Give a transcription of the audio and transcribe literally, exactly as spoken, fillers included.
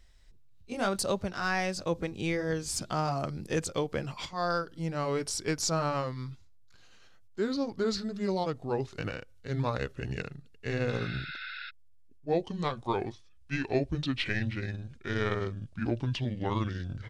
you know, it's open eyes, open ears, um, it's open heart, you know, it's, it's, um, there's a, there's going to be a lot of growth in it, in my opinion, and welcome that growth. Be open to changing and be open to learning